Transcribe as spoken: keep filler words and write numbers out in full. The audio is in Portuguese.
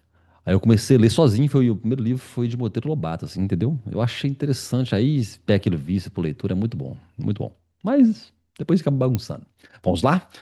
Aí eu comecei a ler sozinho, foi o primeiro livro foi de Monteiro Lobato, assim, entendeu? Eu achei interessante, aí pega aquele vício por leitura, é muito bom, muito bom. Mas depois fica bagunçando. Vamos lá?